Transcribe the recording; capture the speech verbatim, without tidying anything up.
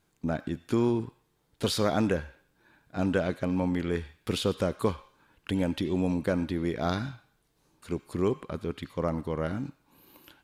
Nah itu terserah Anda. Anda akan memilih bersedekah dengan diumumkan di W A, grup-grup atau di koran-koran,